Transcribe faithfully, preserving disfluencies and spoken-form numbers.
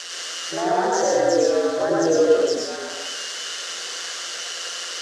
nine seven zero one zero eight.